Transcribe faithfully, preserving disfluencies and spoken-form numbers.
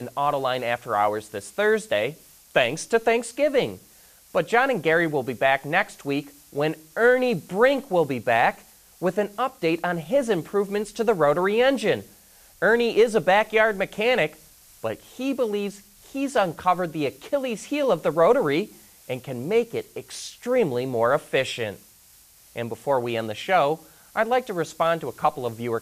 in Autoline After Hours this Thursday, thanks to Thanksgiving. But John and Gary will be back next week when Ernie Brink will be back with an update on his improvements to the rotary engine. Ernie is a backyard mechanic, but he believes he's uncovered the Achilles heel of the rotary and can make it extremely more efficient. And before we end the show, I'd like to respond to a couple of viewer